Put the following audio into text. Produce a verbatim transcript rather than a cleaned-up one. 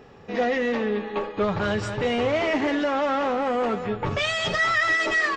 तो हंसते हैं लोग।